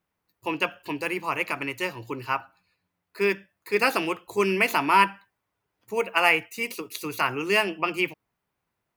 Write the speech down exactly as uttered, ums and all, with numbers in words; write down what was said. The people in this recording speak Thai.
ผมจะ ผมจะ report ให้กับ manager ของคุณครับ คือ คือถ้าสมมุติคุณไม่สามารถพูดอะไรที่สุ สื่อสารรู้เรื่อง บางที ผม